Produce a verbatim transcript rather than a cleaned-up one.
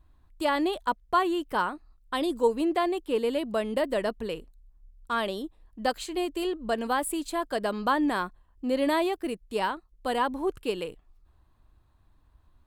त्याने अप्पायिका आणि गोविंदाने केलेले बंड दडपले आणि दक्षिणेतील बनवासीच्या कदंबांना निर्णायकरित्या पराभूत केले.